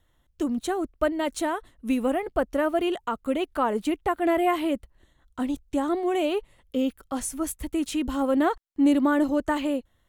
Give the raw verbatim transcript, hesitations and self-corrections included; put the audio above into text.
तुमच्या उत्पन्नाच्या विवरणपत्रावरील आकडे काळजीत टाकणारे आहेत आणि त्यामुळे एक अस्वस्थतेची भावना निर्माण होत आहे.